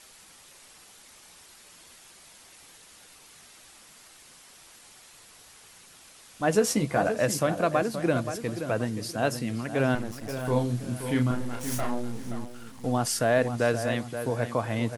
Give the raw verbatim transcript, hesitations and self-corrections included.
Mas assim, cara, é só em trabalhos grandes que eles pedem isso, né? Assim, uma grana, assim, se for um, um filme, uma animação, uma série, um desenho que for recorrente,